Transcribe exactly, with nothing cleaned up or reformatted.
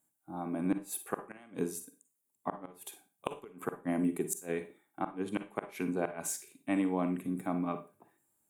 Um, and this program is our most open program, you could say. Um, there's no questions asked. Anyone can come up